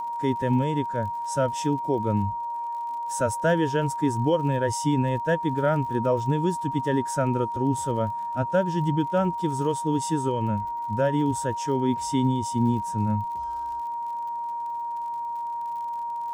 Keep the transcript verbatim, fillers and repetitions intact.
Кейт Америка», — сообщил Коган. В составе женской сборной России на этапе Гран-при должны выступить Александра Трусова, а также дебютантки взрослого сезона, Дарья Усачева и Ксения Синицына.